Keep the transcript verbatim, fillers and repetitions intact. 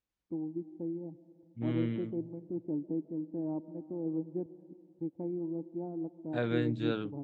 To भी सही है। और हम्म। एंटरटेनमेंट तो चलता ही चलता है। आपने तो एवेंजर देखा ही होगा, क्या लगता है आपको एवेंजर एवेंजर के बारे